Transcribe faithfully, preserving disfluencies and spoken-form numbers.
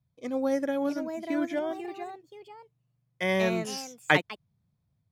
in a way that I wasn't huge on. And, and I